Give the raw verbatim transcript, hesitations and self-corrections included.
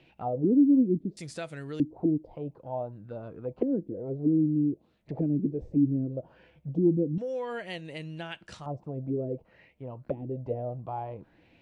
Uh, really, really interesting stuff and a really cool take on the, the character. It was really neat to kind of get to see him do a bit more and, and not constantly be like, you know, batted down by